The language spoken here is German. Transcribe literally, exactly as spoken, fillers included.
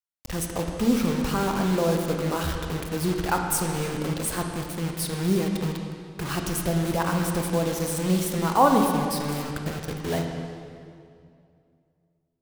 Hast auch du schon ein paar Anläufe gemacht und versucht abzunehmen und es hat nicht funktioniert und du hattest dann wieder Angst davor, dass es das nächste Mal auch nicht funktionieren könnte. Vielleicht